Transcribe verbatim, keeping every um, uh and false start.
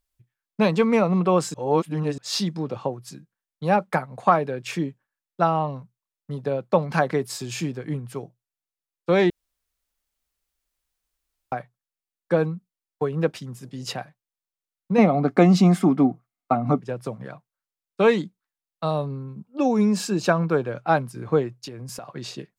那你就没有那么多时间细部的后置，你要赶快的去让你的动态可以持续的运作，所以跟混音的品质比起来，内容的更新速度反而会比较重要，所以嗯，录音室相对的案子会减少一些。